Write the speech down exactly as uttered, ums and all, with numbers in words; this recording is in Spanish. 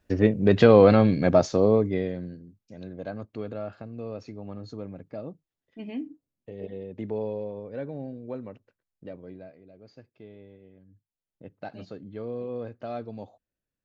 Sí, sí. De hecho, bueno, me pasó que mm, en el verano estuve trabajando así como en un supermercado, Ujú. eh, tipo, era como un Walmart. Ya, pues, y la, y la cosa es que está, no Sí. sé, yo estaba como